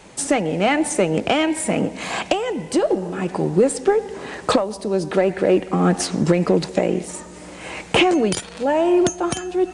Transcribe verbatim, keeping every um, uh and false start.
Singing and singing and singing. And do, Michael whispered, close to his great-great-aunt's wrinkled face. Can we play with the hundred